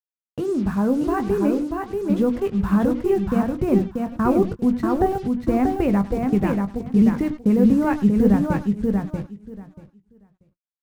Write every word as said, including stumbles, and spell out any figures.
ᱤᱧ ᱵᱷᱟᱲᱩᱢᱵᱷᱟ ᱫᱤᱱᱮ ᱡᱚᱠᱷᱮᱡ ᱵᱷᱟᱨᱚᱛᱤᱭᱚ ᱠᱮᱯᱴᱮᱱ ᱟᱣᱩᱴ ᱩᱪᱷᱟᱹᱣ ᱛᱟᱭᱚᱢ ᱴᱮᱢᱯᱮ ᱨᱟᱹᱯᱩᱫ ᱠᱮᱫᱟ ᱱᱤᱡᱮᱨ ᱠᱷᱮᱞᱳᱰᱤᱭᱟᱹᱣᱟᱜ ᱤᱥᱟᱹᱨᱟᱛᱮ